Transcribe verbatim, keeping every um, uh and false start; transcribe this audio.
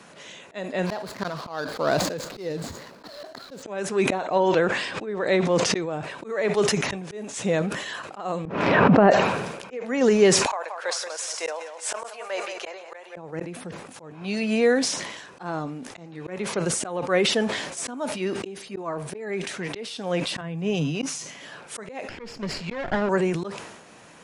And, and that was kind of hard for us as kids. So as we got older, we were able to uh, we were able to convince him. Um, but it really is part of Christmas still. Some of you may be getting ready already for, for New Year's, um, and you're ready for the celebration. Some of you, if you are very traditionally Chinese, forget Christmas, you're already looking